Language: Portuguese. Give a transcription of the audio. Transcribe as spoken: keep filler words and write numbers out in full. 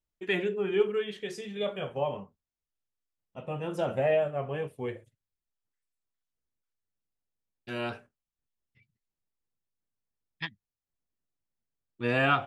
perdido no livro e esqueci de ligar pra minha avó, mano. Mas pelo menos a véia, a mãe foi. É, é.